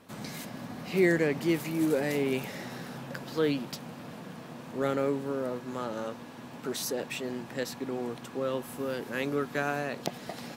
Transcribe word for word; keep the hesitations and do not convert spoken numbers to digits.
Here to give you a complete run over of my Perception Pescador twelve foot angler kayak.